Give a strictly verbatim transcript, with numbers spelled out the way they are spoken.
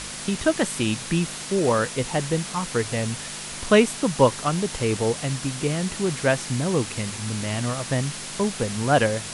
He took a seat before it had been offered him, placed the book on the table, and began to address Melukin in the manner of an open letter.